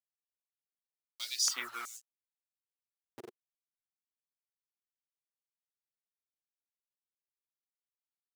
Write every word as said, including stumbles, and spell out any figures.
Falecido.